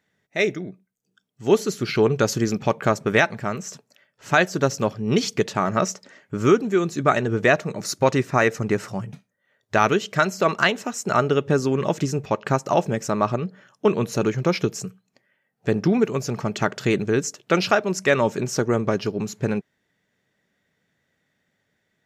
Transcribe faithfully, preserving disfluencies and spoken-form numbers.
Hey du, wusstest du schon, dass du diesen Podcast bewerten kannst? Falls du das noch nicht getan hast, würden wir uns über eine Bewertung auf Spotify von dir freuen. Dadurch kannst du am einfachsten andere Personen auf diesen Podcast aufmerksam machen und uns dadurch unterstützen. Wenn du mit uns in Kontakt treten willst, dann schreib uns gerne auf Instagram bei Jerome's Pen and